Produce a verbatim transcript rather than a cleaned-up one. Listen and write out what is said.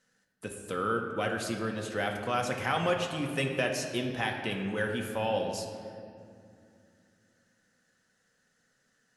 the third wide receiver in this draft class. Like, how much do you think that's impacting where he falls?